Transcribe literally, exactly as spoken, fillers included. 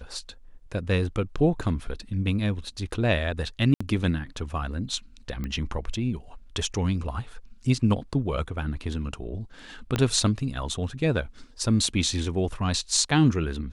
that there is but poor comfort in being able to declare that any given act of violence, damaging property or destroying life, is not the work of anarchism at all, but of something else altogether, some species of authorized scoundrelism,